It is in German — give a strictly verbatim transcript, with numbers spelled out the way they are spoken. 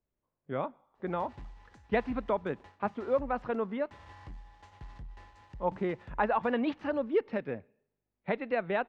Ja, genau. Die hat sich verdoppelt. Hast du irgendwas renoviert? Okay, also auch wenn er nichts renoviert hätte, hätte der Wert